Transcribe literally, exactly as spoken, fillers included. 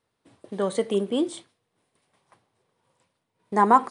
दो से तीन पिंच नमक